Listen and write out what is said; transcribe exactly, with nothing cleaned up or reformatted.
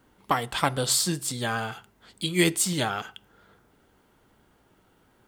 摆摊的市集啊、音乐季啊，